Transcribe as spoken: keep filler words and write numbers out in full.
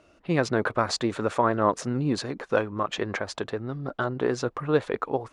He has no capacity for the fine arts and music, though much interested in them, and is a prolific author.